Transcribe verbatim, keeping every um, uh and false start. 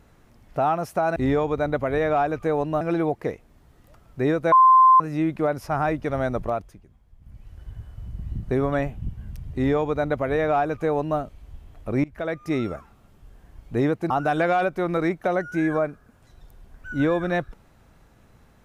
താണ സ്ഥാനം ഇയ്യോബ് തൻ്റെ പഴയ കാലത്തെ ഒന്നങ്ങളിലുമൊക്കെ ദൈവത്തെ ജീവിക്കുവാൻ സഹായിക്കണമെന്ന് പ്രാർത്ഥിക്കുന്നു. ദൈവമേ, ഇയ്യോബ് തൻ്റെ പഴയ കാലത്തെ ഒന്ന് റീകളക്ട് ചെയ്യുവാൻ, ദൈവത്തിന് ആ നല്ല കാലത്തെ ഒന്ന് റീകളക്ട് ചെയ്യുവാൻ ഇയ്യോബിനെ